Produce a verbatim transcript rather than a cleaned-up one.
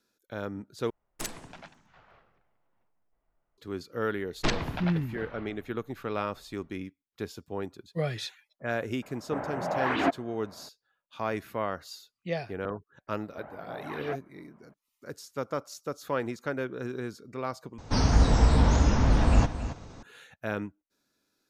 Um, so to his earlier stuff, mm. if you're, I mean, if you're looking for laughs, you'll be disappointed. Right. Uh, he can sometimes tend towards high farce. Yeah. You know, and uh, uh, yeah, it's that that's that's fine. He's kind of his the last couple. Um,